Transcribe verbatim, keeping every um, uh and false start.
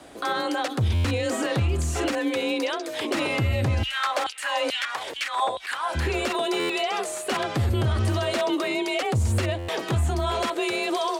Она не злится на меня, не виноватая, но как его невеста на твоем бы месте послала бы его